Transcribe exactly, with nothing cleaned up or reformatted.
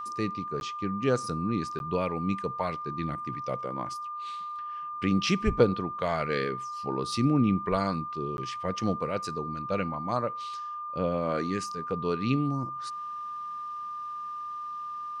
estetică și chirurgia să nu este doar o mică parte din activitatea noastră. Principiul pentru care folosim un implant și facem operație de augmentare mamară este că dorim